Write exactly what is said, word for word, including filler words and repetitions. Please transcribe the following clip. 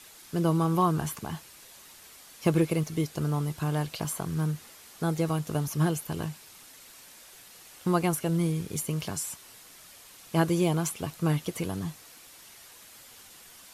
med de man var mest med. Jag brukar inte byta med någon i parallellklassen, men Nadja var inte vem som helst heller. Hon var ganska ny i sin klass. Jag hade genast lagt märke till henne.